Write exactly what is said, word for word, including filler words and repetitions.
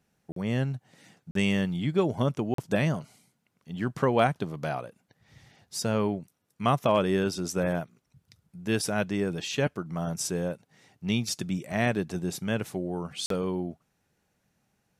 win, then you go hunt the wolf down, and you're proactive about it. So my thought is, is that this idea of the shepherd mindset needs to be added to this metaphor, so